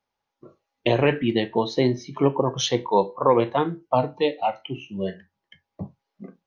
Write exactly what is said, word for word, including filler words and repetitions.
Errepideko zein ziklo-kroseko probetan parte hartu zuen.